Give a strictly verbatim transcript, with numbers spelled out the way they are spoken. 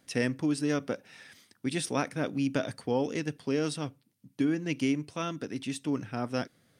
tempos there, but we just lack that wee bit of quality. The players are doing the game plan, but they just don't have that